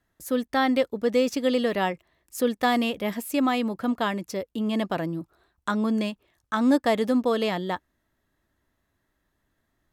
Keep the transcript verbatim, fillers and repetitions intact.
സുൽത്താന്റെ ഉപദേശികളിലൊരാൾ സുൽത്താനെ രഹസ്യമായി മുഖം കാണിച്ച് ഇങ്ങനെ പറഞ്ഞു: അങ്ങുന്നേ, അങ്ങ് കരുതുംപോലെ അല്ല